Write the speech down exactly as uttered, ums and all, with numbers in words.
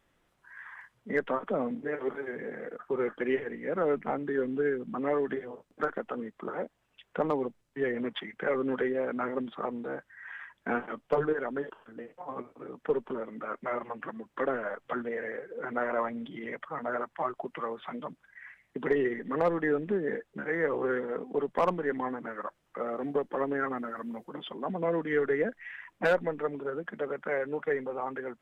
எங்க தாத்தா வந்து ஒரு ஒரு பெரிய அறிஞர். அதை தாண்டி வந்து மன்னாருடைய கட்டமைப்புல தன்னை ஒரு பெரிய இணைச்சிக்கிட்டு அதனுடைய நகரம் சார்ந்த பல்வேறு அமைப்புகளையும் பொறுப்புல இருந்தார். நகரமன்றம் உட்பட பல்வேறு நகர வங்கி, அப்புறம் நகர பால் கூட்டுறவு சங்கம், இப்படி மன்னார்குடி வந்து நிறைய ஒரு ஒரு பாரம்பரியமான நகரம், ரொம்ப பழமையான நகரம்னு கூட சொல்லலாம். மன்னார்குடியுடைய நகர்மன்றம்ங்கிறது கிட்டத்தட்ட நூற்றி ஐம்பது ஆண்டுகள்